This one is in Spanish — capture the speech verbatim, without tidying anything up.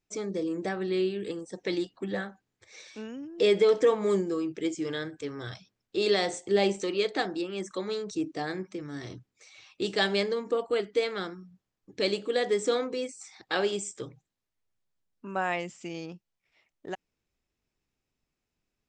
de Linda Blair en esa película es de Mm. otro mundo impresionante, mae. Y las, la historia también es como inquietante, mae. Y cambiando un poco el tema, películas de zombies, ¿ha visto? Mae, sí.